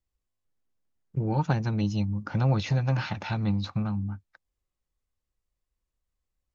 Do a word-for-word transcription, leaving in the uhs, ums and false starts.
我反正没见过，可能我去的那个海滩没人冲浪吧。